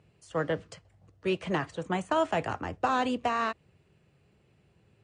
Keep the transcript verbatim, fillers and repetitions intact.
sort of to reconnect with myself. I got my body back.